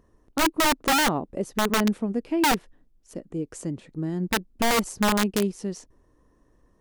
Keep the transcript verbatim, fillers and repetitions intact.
"I grabbed them up as we ran from the cave," said the eccentric man, "but bless my gaiters!